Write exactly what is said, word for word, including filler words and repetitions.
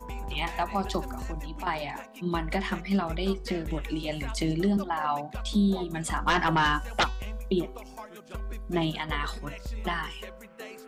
เนี้ยแล้วพอจบกับคนนี้ไปอ่ะมันก็ทำให้เราได้เจอบทเรียนหรือเจอเรื่องราวที่มันสามารถเอามาปรับเปลี่ยนในอนาคตได้